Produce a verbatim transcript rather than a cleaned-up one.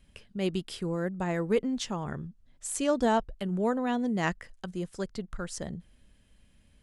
may be cured by a written charm, sealed up and worn around the neck of the afflicted person.